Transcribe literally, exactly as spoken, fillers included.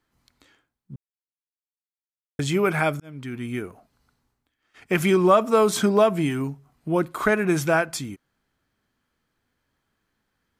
as you would have them do to you. If you love those who love you, what credit is that to you?